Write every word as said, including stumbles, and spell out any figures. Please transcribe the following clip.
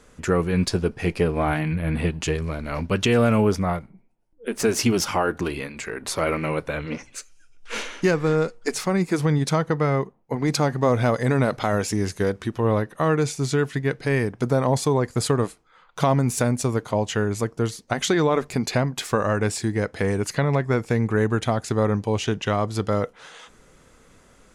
drove into the picket line and hit Jay Leno. But Jay Leno was not, it says he was hardly injured, so I don't know what that means. Yeah, the it's funny because when you talk about, when we talk about how internet piracy is good, people are like, artists deserve to get paid. But then also like the sort of common sense of the culture is like there's actually a lot of contempt for artists who get paid. It's kind of like that thing Graeber talks about in Bullshit Jobs about